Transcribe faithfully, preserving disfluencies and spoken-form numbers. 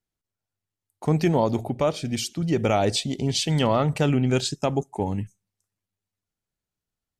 Continuò ad occuparsi di studi ebraici e insegnò anche all'Università Bocconi.